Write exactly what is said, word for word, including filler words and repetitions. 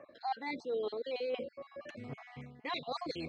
Eventually, not only